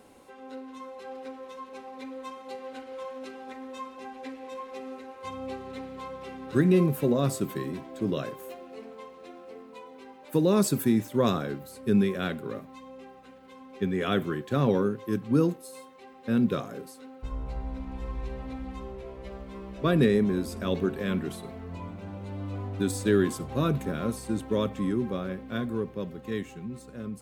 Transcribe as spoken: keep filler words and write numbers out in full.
Bringing philosophy to life. Philosophy thrives in the agora. In the ivory tower, it wilts and dies. My name is Albert Anderson. This series of podcasts is brought to you by Agora Publications and